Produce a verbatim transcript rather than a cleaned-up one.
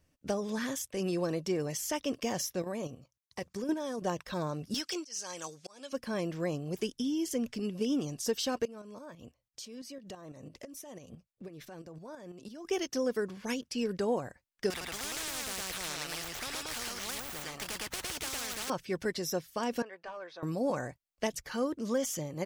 The last thing you want to do is second-guess the ring. At Blue Nile dot com, you can design a one-of-a-kind ring with the ease and convenience of shopping online. Choose your diamond and setting. When you find the one, you'll get it delivered right to your door. Go to Blue Nile dot com and use promo code LISTEN to get fifty dollars off your purchase of five hundred dollars or more. That's code LISTEN at